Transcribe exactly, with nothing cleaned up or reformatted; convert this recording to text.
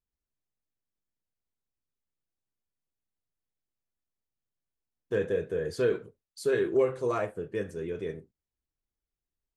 对对对，所以所以 work life 变得有点